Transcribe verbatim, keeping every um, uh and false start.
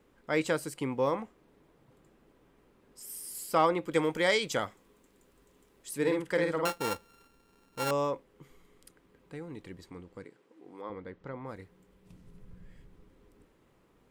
Aici să schimbăm. Sau ne putem opri aici. Și să vedem care e treaba acolo. Uh, dar unde trebuie să mă duc oare? Mamă, dar e prea mare.